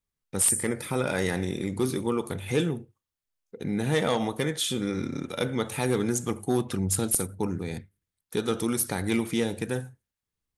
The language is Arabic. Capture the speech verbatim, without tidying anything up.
بس كانت حلقة يعني الجزء كله كان حلو. النهاية أو ما كانتش ال- أجمد حاجة بالنسبة لقوة المسلسل كله يعني. تقدر تقول استعجلوا فيها كده.